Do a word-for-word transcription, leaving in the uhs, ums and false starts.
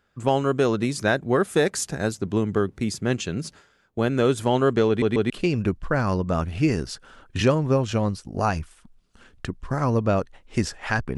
vulnerabilities that were fixed, as the Bloomberg piece mentions, when those vulnerabilities came to prowl about his, Jean Valjean's life, to prowl about his happiness.